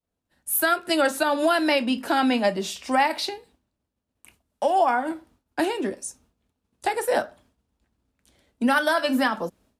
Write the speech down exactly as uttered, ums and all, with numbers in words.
Something or someone may be becoming a distraction or a hindrance. Take a sip. You know, I love examples.